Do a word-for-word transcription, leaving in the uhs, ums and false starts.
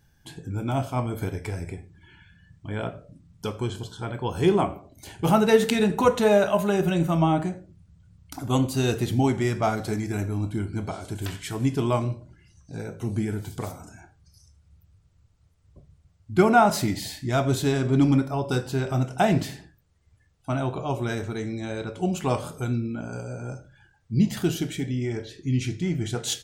En daarna gaan we verder kijken. Maar ja, dat was waarschijnlijk al heel lang. We gaan er deze keer een korte aflevering van maken. Want uh, het is mooi weer buiten en iedereen wil natuurlijk naar buiten. Dus ik zal niet te lang uh, proberen te praten. Donaties. Ja, we, we noemen het altijd uh, aan het eind van elke aflevering uh, dat Omslag een uh, niet gesubsidieerd initiatief is. Dat